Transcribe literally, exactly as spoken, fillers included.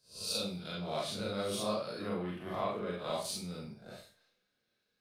and, and watching it, and I was, you know, we, we talked about Dawson and